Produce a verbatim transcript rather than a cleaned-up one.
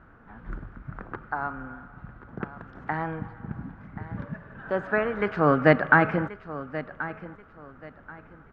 Um, um, and, and there's very little that I can, little that I can, little that I can.